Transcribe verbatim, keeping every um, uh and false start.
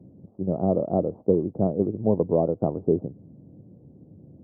you know, out of out of state. We kind of, it was more of a broader conversation.